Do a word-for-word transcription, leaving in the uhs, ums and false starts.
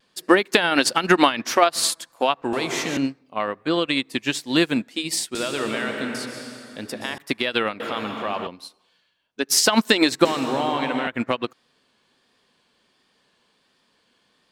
This breakdown has undermined trust, cooperation, our ability to just live in peace with other Americans and to act together on common problems. That something has gone wrong in American public